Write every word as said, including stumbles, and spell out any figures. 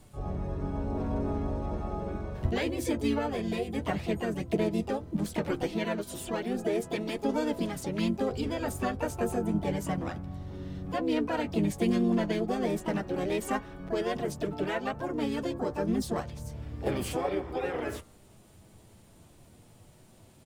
La iniciativa de ley de tarjetas de crédito busca proteger a los usuarios de este método de financiamiento y de las altas tasas de interés anual. También para quienes tengan una deuda de esta naturaleza pueden reestructurarla por medio de cuotas mensuales. El usuario puede